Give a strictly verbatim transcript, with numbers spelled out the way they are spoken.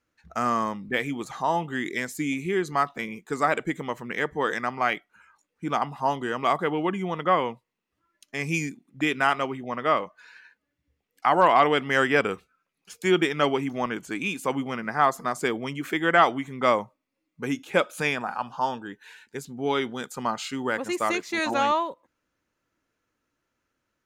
um, that he was hungry. And see, here's my thing, because I had to pick him up from the airport, and I'm like, he like, I'm hungry. I'm like, okay, well, where do you want to go? And he did not know where he want to go. I rode all the way to Marietta. Still didn't know what he wanted to eat. So we went in the house, and I said, when you figure it out, we can go. But he kept saying, like, I'm hungry. This boy went to my shoe rack was and started Was he six years going. old?